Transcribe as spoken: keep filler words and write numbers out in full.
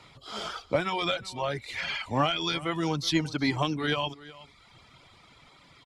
I know what that's like. Where I live, everyone seems to be hungry all the